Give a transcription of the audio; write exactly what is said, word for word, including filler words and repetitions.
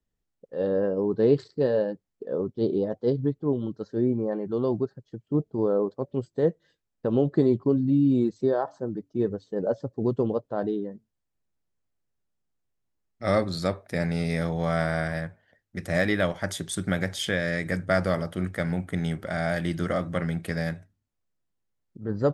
آه وتاريخ آه وت- يعني تاريخ بيكتبوا منتصرين، يعني لولا وجود حتشبسوت و- وتحتمسبات كان ممكن يكون ليه سيرة أحسن بكتير، بس للأسف وجودهم غطى عليه يعني. اه بالظبط، يعني هو بيتهيألي لو حتشبسوت ما جاتش جت بعده على طول كان ممكن يبقى ليه دور أكبر من كده يعني. بالظبط.